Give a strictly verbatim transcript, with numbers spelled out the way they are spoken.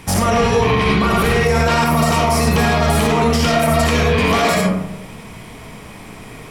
Man will ja nach was aussehen, wer man vor den Schöpfer tritt.